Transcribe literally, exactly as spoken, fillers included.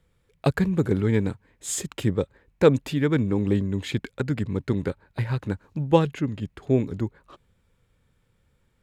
ꯑꯀꯟꯕꯒ ꯂꯣꯏꯅꯅ ꯁꯤꯠꯈꯤꯕ ꯇꯝꯊꯤꯔꯕ ꯅꯣꯡꯂꯩ-ꯅꯨꯡꯁꯤꯠ ꯑꯗꯨꯒꯤ ꯃꯇꯨꯡꯗ ꯑꯩꯍꯥꯛꯅ ꯕꯥꯊꯔꯨꯝꯒꯤ ꯊꯣꯡ ꯑꯗꯨ